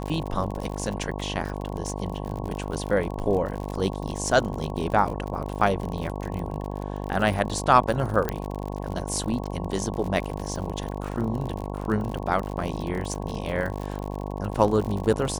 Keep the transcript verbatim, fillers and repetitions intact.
feed pump eccentric shaft of this engine, which was very poor and flaky, suddenly gave out about five in the afternoon, and I had to stop in a hurry, and that sweet, invisible mechanism which had crooned and crooned about my ears in the air, and followed me whithersoever